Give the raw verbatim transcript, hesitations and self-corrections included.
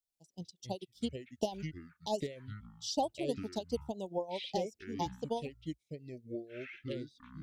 and to try to keep them as sheltered and protected from the world as possible.